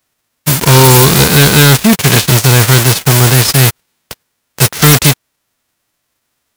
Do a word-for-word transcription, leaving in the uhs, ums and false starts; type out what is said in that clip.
well, there are a few traditions that I've heard this from where they say